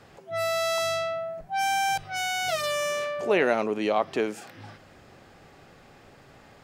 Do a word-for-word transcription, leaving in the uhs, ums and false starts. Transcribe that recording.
Play around with the octave.